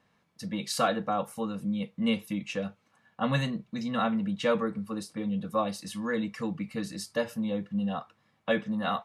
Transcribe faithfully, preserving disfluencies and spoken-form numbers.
to be excited about for the near, near future. And with, with you not having to be jailbroken for this to be on your device, it's really cool because it's definitely opening up, opening it up